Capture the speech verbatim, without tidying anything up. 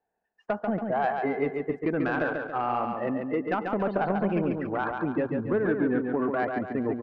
Stuff like that, it, it, it's going to matter. Um, and and it, not so much, I don't think anyone drafting Desmond Ridder to be their quarterback in single